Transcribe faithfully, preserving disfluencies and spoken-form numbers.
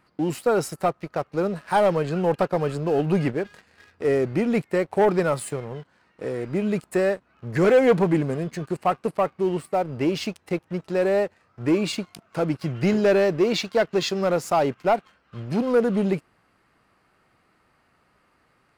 uluslararası tatbikatların her amacının ortak amacında olduğu gibi e, birlikte koordinasyonun, e, birlikte görev yapabilmenin, çünkü farklı farklı uluslar değişik tekniklere, değişik tabii ki dillere, değişik yaklaşımlara sahipler. Bunları birlikte